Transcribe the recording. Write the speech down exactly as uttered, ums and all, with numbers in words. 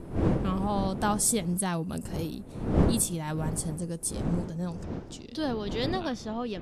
然后到现在我们可以一起来完成这个节目的那种感觉。对，我觉得那个时候也